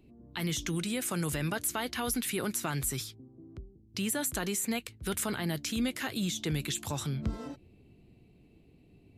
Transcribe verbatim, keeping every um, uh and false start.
Eine Studie von November zweitausendvierundzwanzig. Dieser Study Snack wird von einer Thieme K I-Stimme gesprochen.